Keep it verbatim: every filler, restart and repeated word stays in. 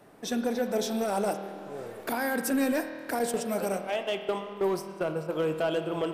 शंकरच्या दर्शनाला आलात, काय अडचणी आल्या, काय सूचना करा? काय नाही, एकदम व्यवस्थित झालं सगळं. इथं आलं तर